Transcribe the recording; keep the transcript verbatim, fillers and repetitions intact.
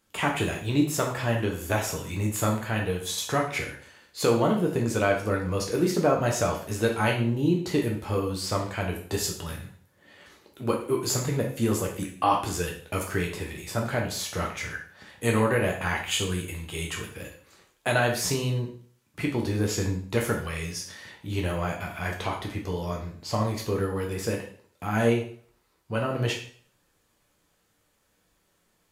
capture that. You need some kind of vessel. You need some kind of structure. So one of the things that I've learned the most, at least about myself, is that I need to impose some kind of discipline. What, something that feels like the opposite of creativity, some kind of structure, in order to actually engage with it. And I've seen people do this in different ways. You know, I, I've talked to people on Song Exploder where they said, I went on a mission.